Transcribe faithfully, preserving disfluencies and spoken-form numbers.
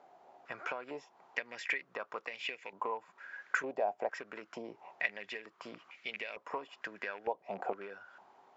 Employers demonstrate their potential for growth through their flexibility and agility in their approach to their work and career.